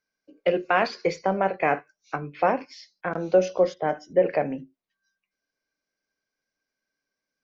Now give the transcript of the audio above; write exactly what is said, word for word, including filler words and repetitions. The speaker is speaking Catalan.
El pas està marcat amb fars a ambdós costats del camí.